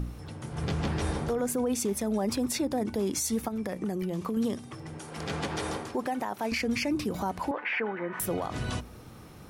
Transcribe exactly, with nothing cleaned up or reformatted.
俄罗斯威胁将完全切断对西方的能源供应。乌干达发生山体滑坡，十五人死亡。